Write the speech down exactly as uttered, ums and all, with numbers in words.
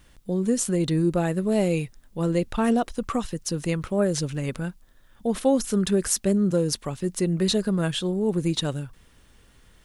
All this they do, by the way, while they pile up the profits of the employers of labour, or force them to expend those profits in bitter commercial war with each other.